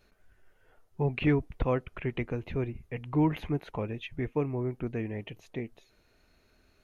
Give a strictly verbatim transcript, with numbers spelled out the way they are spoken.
Oguibe taught critical theory at Goldsmiths College before moving to the United States.